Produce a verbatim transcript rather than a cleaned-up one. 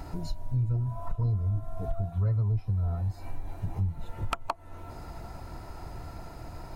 He's even claiming it would revolutionize the industry.